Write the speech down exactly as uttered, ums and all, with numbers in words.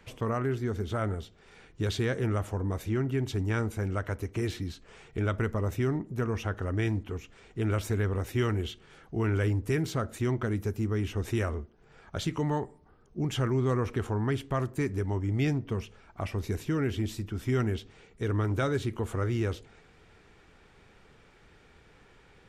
pastorales diocesanas, ya sea en la formación y enseñanza, en la catequesis, en la preparación de los sacramentos, en las celebraciones o en la intensa acción caritativa y social, así como un saludo a los que formáis parte de movimientos, asociaciones, instituciones, hermandades y cofradías